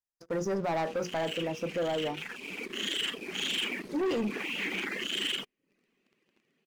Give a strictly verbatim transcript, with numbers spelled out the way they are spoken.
precios baratos para que la gente vaya. Uy.